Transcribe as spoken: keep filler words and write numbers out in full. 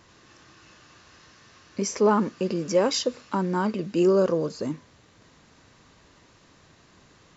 ислам эльдяшев она любила розы